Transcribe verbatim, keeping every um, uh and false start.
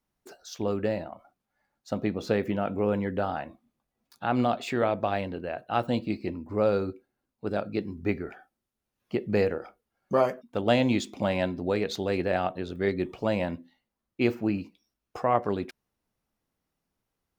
slow down. Some people say if you're not growing, you're dying. I'm not sure I buy into that. I think you can grow without getting bigger, get better. Right. The land use plan, the way it's laid out, is a very good plan if we properly